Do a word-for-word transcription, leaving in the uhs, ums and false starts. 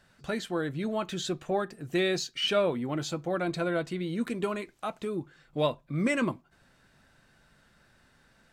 place where if you want to support this show, you want to support Untether dot T V, you can donate up to, well, minimum